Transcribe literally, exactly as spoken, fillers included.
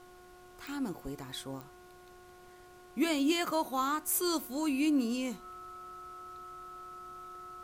他们回答说：愿耶和华赐福于你。